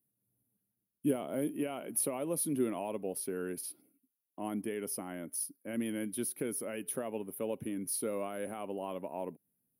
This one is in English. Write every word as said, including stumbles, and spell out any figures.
Yeah, I, yeah. So I listened to an Audible series on data science. I mean, and just because I travel to the Philippines, so I have a lot of Audible